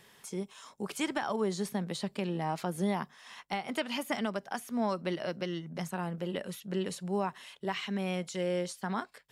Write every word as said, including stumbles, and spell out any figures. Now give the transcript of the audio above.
وكتير بقوي الجسم بشكل فظيع. انت بتحس انه بتقسمه بال... بال... مثلا بالأس... بالاسبوع لحمة، دجاج، سمك؟